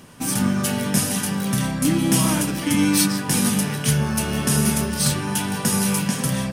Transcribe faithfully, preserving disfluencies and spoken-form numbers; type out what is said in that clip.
You are the peace.